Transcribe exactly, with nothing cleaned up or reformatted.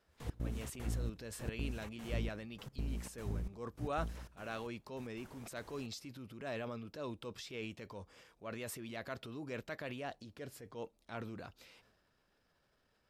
Baina ezin izan dute zer egin langilea jadenik hilik zegoen. Gorpua Aragoiko Medikuntzako Institutura eraman dute autopsia egiteko. Guardia Zibilak hartu du gertakaria ikertzeko ardura.